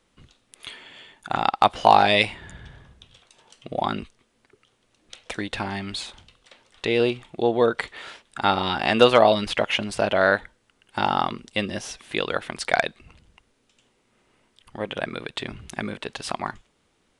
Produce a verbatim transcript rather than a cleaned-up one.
uh, apply one three times daily will work. Uh, and those are all instructions that are um, in this field reference guide. Where did I move it to? I moved it to somewhere.